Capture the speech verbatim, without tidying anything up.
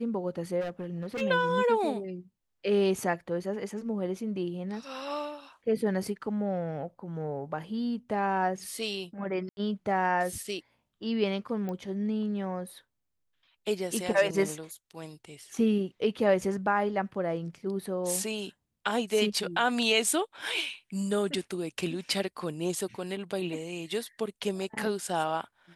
En Bogotá se ve, pero no sé, en Medellín mucho se ¡Claro! ve. Exacto, esas, esas mujeres indígenas ¡Ah! que son así como, como bajitas, Sí, morenitas, sí, y vienen con muchos niños, ellas y se que a hacen en veces, los puentes. sí, y que a veces bailan por ahí incluso. Sí. Ay, de hecho, Sí, a mí eso, no, yo tuve que luchar con eso, con el baile de ellos, porque me ay, causaba